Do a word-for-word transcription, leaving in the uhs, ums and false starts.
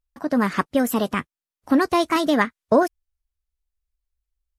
ことが発表された。この大会では、欧